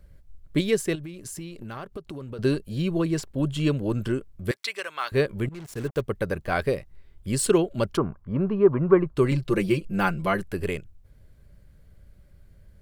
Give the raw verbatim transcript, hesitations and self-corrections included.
PSLV C நாற்பத்து ஒன்பது EOS பூஜ்யம் ஒன்று வெற்றிகரமாக விண்ணில் செலுத்தப்பட்டதற்காக இஸ்ரோ மற்றும் இந்திய விண்வெளித் தொழில் துறையை நான் வாழ்த்துகிறேன்.